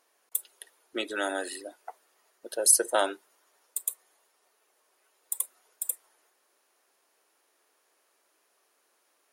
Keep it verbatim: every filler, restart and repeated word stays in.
میدونم عزیزم، متاسفم.